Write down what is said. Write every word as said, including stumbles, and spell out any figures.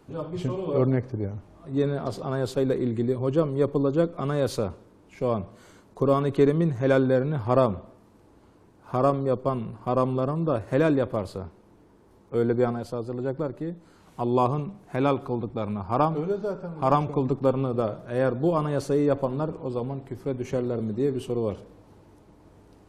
Ya bir için soru var. Örnektir yani. Yeni anayasayla ilgili. Hocam yapılacak anayasa şu an Kur'an-ı Kerim'in helallerini haram, haram yapan haramlarını da helal yaparsa öyle bir anayasa hazırlayacaklar ki Allah'ın helal kıldıklarını haram, haram kıldıklarını da eğer bu anayasayı yapanlar o zaman küfre düşerler mi diye bir soru var.